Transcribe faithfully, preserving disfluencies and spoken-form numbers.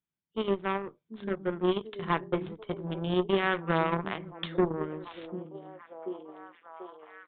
He is also believed to have visited Menevia, Rome, and Tours.